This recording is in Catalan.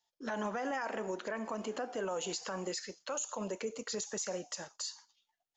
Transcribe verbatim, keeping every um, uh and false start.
La novel·la ha rebut gran quantitat d'elogis tant d'escriptors com de crítics especialitzats.